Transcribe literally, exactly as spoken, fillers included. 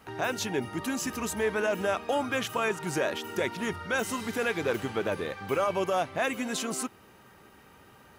Həmçinin bütün sitrus meyvələrinə on beş faiz güzəşt. Təklif məhsul bitənə qədər qüvvədədir. Bravo'da hər gün üçün